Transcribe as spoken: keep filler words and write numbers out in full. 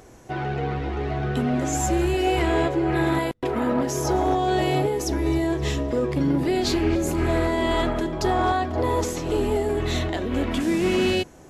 In the sea of night, where my soul is real, broken visions let the darkness heal, and the dream